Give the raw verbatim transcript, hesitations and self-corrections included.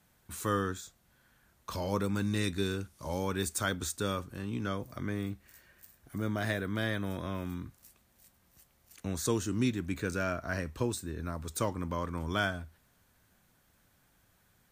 first, called him a nigga, all this type of stuff. And, you know, I mean, I remember I had a man on um on social media because I, I had posted it and I was talking about it on live.